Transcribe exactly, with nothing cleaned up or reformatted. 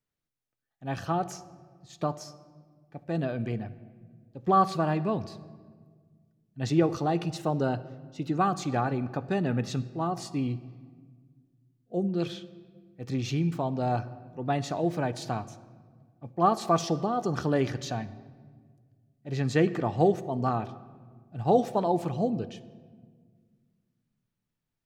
En hij gaat de stad Capernaum binnen, de plaats waar hij woont. En dan zie je ook gelijk iets van de situatie daar in Capernaum. Het is een plaats die onder het regime van de Romeinse overheid staat. Een plaats waar soldaten gelegerd zijn. Er is een zekere hoofdman daar, een hoofdman over honderd.